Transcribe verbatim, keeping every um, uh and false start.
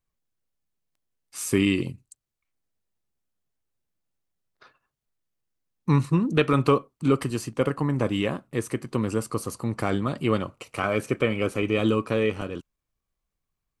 Sí. Ujú. De pronto, lo que yo sí te recomendaría es que te tomes las cosas con calma y bueno, que cada vez que te venga esa idea loca de dejar el